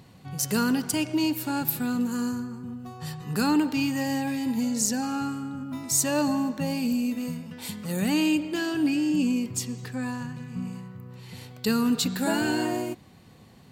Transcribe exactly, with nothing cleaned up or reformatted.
He's gonna take me far from home. I'm gonna be there in his arms. So baby, there ain't no need to cry. Don't you cry.